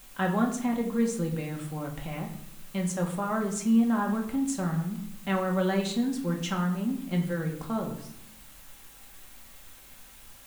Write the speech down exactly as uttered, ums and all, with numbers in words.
I once had a grizzly bear for a pet, and so far as he and I were concerned, our relations were charming and very close.